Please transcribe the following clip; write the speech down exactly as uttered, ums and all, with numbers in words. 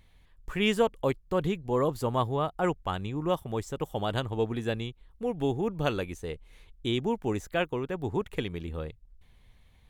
ফ্ৰিজত অত্যধিক বৰফ জমা হোৱা আৰু পানী ওলোৱা সমস্যাটো সমাধান হ'ব বুলি জানি মোৰ বহুত ভাল লাগিছে। এইবোৰ পৰিষ্কাৰ কৰোঁতে বহুত খেলিমেলি হয়।